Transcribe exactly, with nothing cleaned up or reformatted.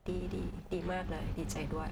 ดีดีดีมากเลยดีใจด้วย